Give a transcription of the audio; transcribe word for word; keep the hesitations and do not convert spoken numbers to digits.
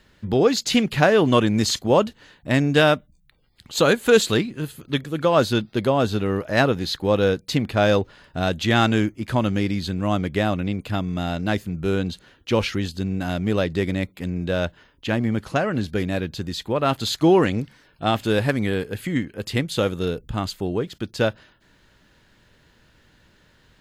Boys, Tim Cahill not in this squad, and uh, so firstly, the, the guys that the guys that are out of this squad are Tim Cahill, uh, Gianu Economides, and Ryan McGowan, and in come uh, Nathan Burns, Josh Risdon, uh, Mile Degenek, and uh, Jamie McLaren has been added to this squad after scoring after having a, a few attempts over the past four weeks, but. Uh,